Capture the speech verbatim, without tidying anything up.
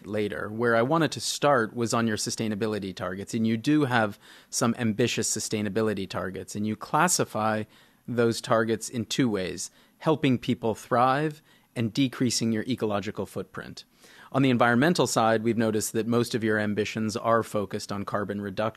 later. Where I wanted to start was on your sustainability targets. And you do have some ambitious sustainability targets. And you classify those targets in two ways: helping people thrive and decreasing your ecological footprint. On the environmental side, we've noticed that most of your ambitions are focused on carbon reduction.